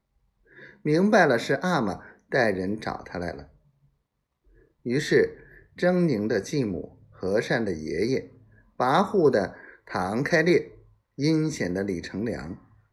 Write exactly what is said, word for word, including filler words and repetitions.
明白了是阿玛带人找他来了。于是狰狞的继母、和善的爷爷、跋扈的唐开烈、阴险的李成梁